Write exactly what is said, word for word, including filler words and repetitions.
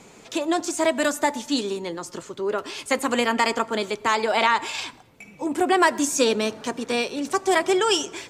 che non ci sarebbero stati figli nel nostro futuro. Senza voler andare troppo nel dettaglio, era un problema di seme, capite? Il fatto era che lui